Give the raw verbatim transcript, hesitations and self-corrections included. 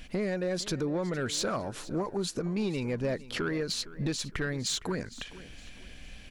And as to the woman herself, what was the meaning of that curious disappearing squint?